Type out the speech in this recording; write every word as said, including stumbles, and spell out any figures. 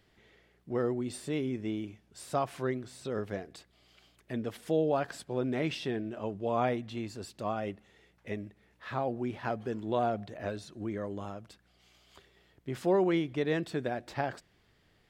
where we see the suffering servant and the full explanation of why Jesus died and how we have been loved as we are loved. Before we get into that text,